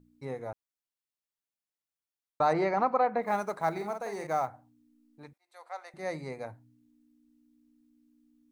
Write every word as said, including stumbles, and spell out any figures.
आइएगा। तो आइएगा ना पराठे खाने, तो खाली मत आइएगा, लिट्टी चोखा लेके आइएगा।